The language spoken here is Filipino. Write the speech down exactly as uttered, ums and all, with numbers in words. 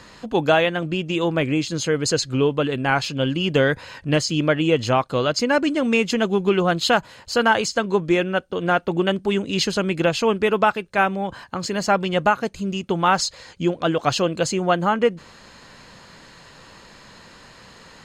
grupo gaya ng B D O Migration Services Global and National Leader na si Maria Jockel at sinabi niyang medyo naguguluhan siya sa nais ng gobyerno na, na tugunan po yung issue sa migrasyon. Pero bakit kamo ang sinasabi niya, bakit hindi tumas yung alokasyon? Kasi one hundred